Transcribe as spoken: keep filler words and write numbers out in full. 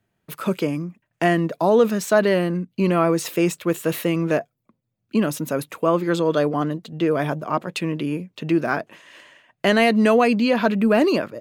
of cooking. And all of a sudden, you know, I was faced with the thing that, you know, since I was twelve years old, I wanted to do. I had the opportunity to do that. And I had no idea how to do any of it.